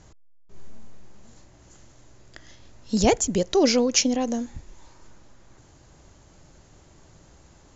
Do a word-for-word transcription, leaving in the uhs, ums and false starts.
я тебе тоже очень рада